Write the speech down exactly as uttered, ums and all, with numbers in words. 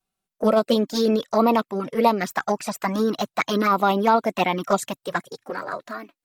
Kurotin kiinni omenapuun ylemmästä oksasta niin, että enää vain jalkateräni koskettivat ikkunalautaan.